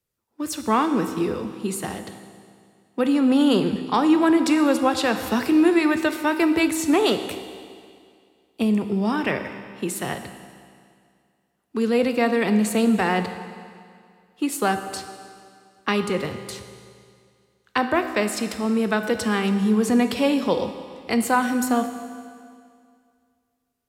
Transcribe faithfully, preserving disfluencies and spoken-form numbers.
"What's wrong with you?" he said. "What do you mean? All you want to do is watch a fucking movie with a fucking big snake." "In water," he said. We lay together in the same bed. He slept. I didn't. At breakfast, he told me about the time he was in a K-hole and saw himself